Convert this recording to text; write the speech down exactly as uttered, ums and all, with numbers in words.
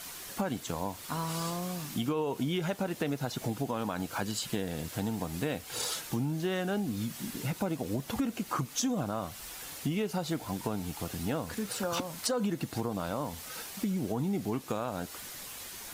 해파리죠. 아. 이거 이 해파리 때문에 다시 공포감을 많이 가지시게 되는 건데 문제는 이 해파리가 어떻게 이렇게 급증하나 이게 사실 관건이거든요. 그렇죠. 갑자기 이렇게 불어나요. 근데 이 원인이 뭘까?